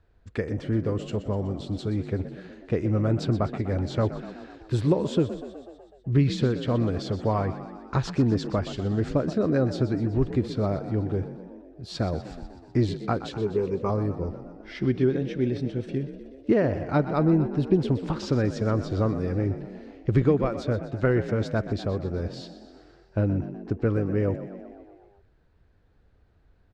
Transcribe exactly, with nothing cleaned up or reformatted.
getting through those tough moments until you can get your momentum back again. So there's lots of research on this of why asking this question and reflecting on the answer that you would give to that younger self is actually really valuable. Should we do it then? Should we listen to a few? Yeah, I, I mean, there's been some fascinating answers, haven't there? I mean, if we go back to the very first episode of this and the brilliant Rio